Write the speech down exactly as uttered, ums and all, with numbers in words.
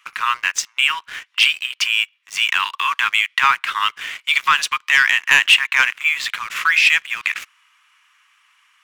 That's Neil, G E T Z L O W dot com. You can find his book there, and at checkout, if you use the code FREESHIP, you'll get